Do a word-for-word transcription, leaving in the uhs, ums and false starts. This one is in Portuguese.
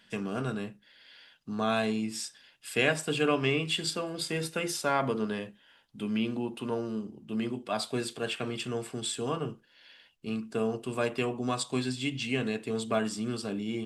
semana, né? Mas festa geralmente são sexta e sábado, né? Domingo tu não, domingo as coisas praticamente não funcionam, então tu vai ter algumas coisas de dia, né? Tem uns barzinhos ali